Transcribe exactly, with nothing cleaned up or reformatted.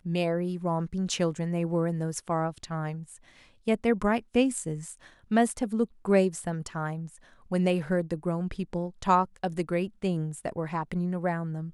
Merry, romping children they were in those far-off times, yet their bright faces must have looked grave sometimes when they heard the grown people talk of the great things that were happening around them